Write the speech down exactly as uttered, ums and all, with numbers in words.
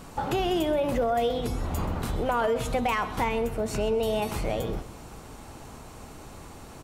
What do you enjoy most about playing for Sydney F C?